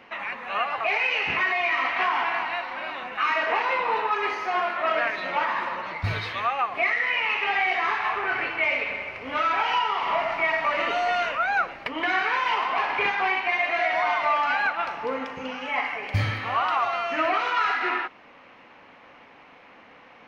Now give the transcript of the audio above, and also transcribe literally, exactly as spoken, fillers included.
এইখানে আসা আর বহু মনুষ্য করেছিলা কেন এগুলো রাজপুরীতে নর হত্যা করি নর হত্যা করি কেন বলছি আছে